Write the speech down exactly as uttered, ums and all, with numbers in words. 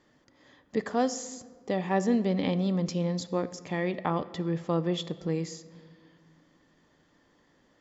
Because there hasn't been any maintenance works carried out to refurbish the place,